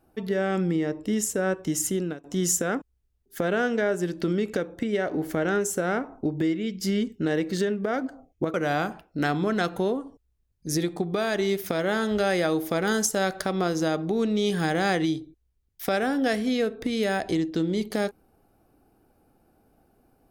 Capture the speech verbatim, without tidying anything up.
moja mia tisa tisini na tisa faranga zilitumika pia Ufaransa, Ubelgiji na Luxembourg. Wakora na Monaco zilikubali faranga ya Ufaransa kama zabuni halali. Faranga hiyo pia ilitumika